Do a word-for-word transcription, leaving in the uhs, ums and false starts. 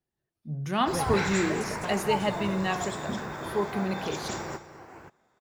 Drums were used as they had been in Africa for communication.